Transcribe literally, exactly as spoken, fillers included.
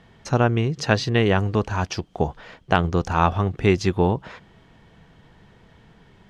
사람이 자신의 양도 다 죽고 땅도 다 황폐해지고